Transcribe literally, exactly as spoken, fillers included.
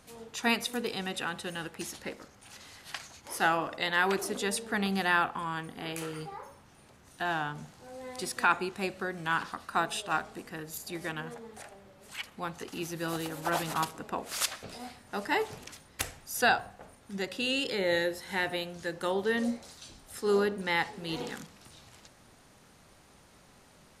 transfer the image onto another piece of paper. So, and I would suggest printing it out on a um, just copy paper, not cardstock, because you're gonna want the easeability of rubbing off the pulp. Okay, so the key is having the golden fluid matte medium.